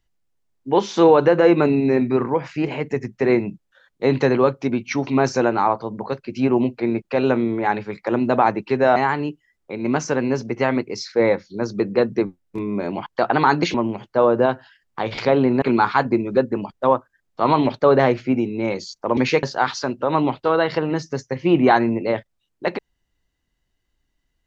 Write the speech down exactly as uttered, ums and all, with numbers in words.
بص، هو ده دايما بنروح فيه حتة الترند. انت دلوقتي بتشوف مثلا على تطبيقات كتير، وممكن نتكلم يعني في الكلام ده بعد كده، يعني ان مثلا الناس بتعمل اسفاف، ناس بتقدم محتوى. انا ما عنديش من المحتوى ده هيخلي الناس مع حد انه يقدم محتوى. طالما المحتوى ده هيفيد الناس، طالما مش الناس احسن، طالما المحتوى ده هيخلي الناس تستفيد يعني من الاخر. لكن